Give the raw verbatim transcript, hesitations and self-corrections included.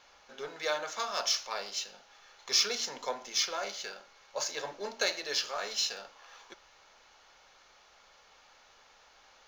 dünn wie eine Fahrradspeiche. Geschlichen kommt die Schleiche aus ihrem unterirdisch Reiche.